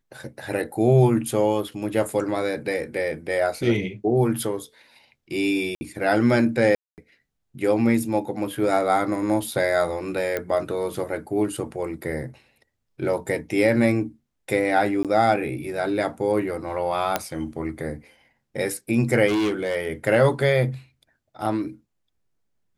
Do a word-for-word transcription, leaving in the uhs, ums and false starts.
Re- recursos, muchas formas de, de, de, de hacer Sí, recursos y realmente yo mismo como ciudadano no sé a dónde van todos esos recursos porque los que tienen que ayudar y darle apoyo no lo hacen porque es increíble. Creo que